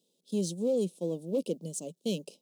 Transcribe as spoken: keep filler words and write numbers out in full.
He is really full of wickedness, I think.